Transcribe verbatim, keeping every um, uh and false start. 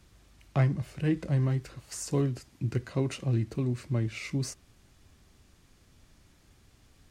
I'm afraid I might have soiled the couch a little with my shoes.